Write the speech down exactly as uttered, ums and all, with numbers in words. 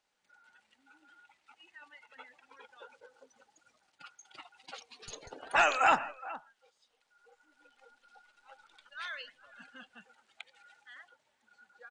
Sorry.